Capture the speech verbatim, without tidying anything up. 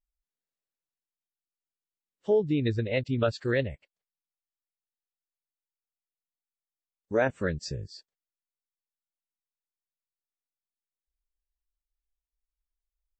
Poldine is an antimuscarinic. References.